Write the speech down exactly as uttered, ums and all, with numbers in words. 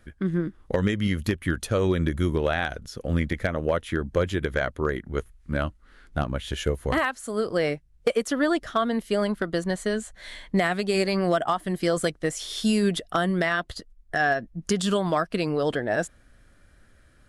Mm-hmm. Or maybe you've dipped your toe into Google Ads only to kind of watch your budget evaporate with, you know, not much to show for it. Absolutely. It's a really common feeling for businesses navigating what often feels like this huge, unmapped uh, digital marketing wilderness.